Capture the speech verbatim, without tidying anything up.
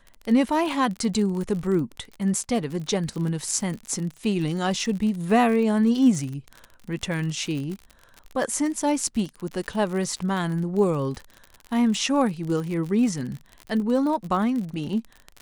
and if I had to do with a brute instead of a gentleman of sense and feeling, I should be very uneasy," returned she. "But since I speak with the cleverest man in the world, I am sure he will hear reason, and will not bind me,